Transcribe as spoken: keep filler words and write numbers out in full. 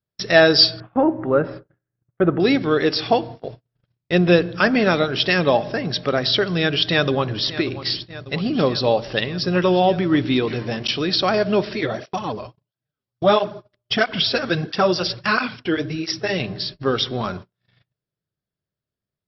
as hopeless, for the believer, it's hopeful. In that I may not understand all things, but I certainly understand the one who speaks. And he knows all things, and it'll all be revealed eventually, so I have no fear, I follow. Well, chapter seven tells us after these things, verse one.